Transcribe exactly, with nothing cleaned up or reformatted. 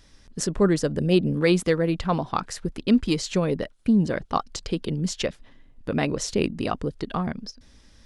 The supporters of the maiden raised their ready tomahawks with the impious joy that fiends are thought to take in mischief, but Magua stayed the uplifted arms.